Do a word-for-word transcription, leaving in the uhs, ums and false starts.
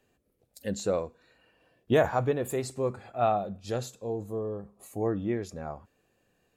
And so, yeah, I've been at Facebook uh, just over four years now.